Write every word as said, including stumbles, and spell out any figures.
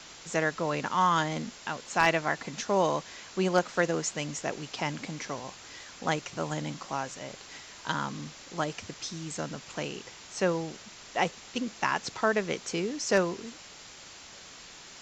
that are going on outside of our control, we look for those things that we can control, like the linen closet, um, like the peas on the plate. So I think that's part of it too. So